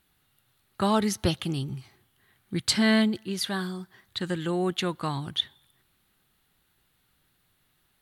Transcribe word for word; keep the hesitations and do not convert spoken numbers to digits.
God is beckoning. Return, Israel, to the Lord your God.